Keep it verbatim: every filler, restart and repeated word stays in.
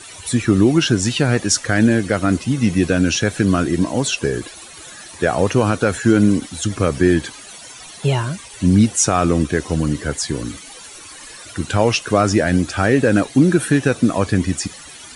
Psychologische Sicherheit ist keine Garantie, die dir deine Chefin mal eben ausstellt. Der Autor hat dafür ein super Bild. Ja. Die Mietzahlung der Kommunikation. Du tauscht quasi einen Teil deiner ungefilterten Authentizität